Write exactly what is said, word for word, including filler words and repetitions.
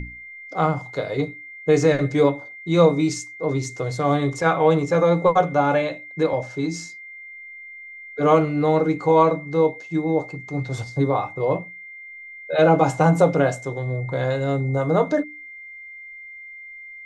Ah, ok. Per esempio, io ho vis- ho visto, mi sono inizia- ho iniziato a guardare The Office, però non ricordo più a che punto sono arrivato. Era abbastanza presto comunque, eh, non, non per-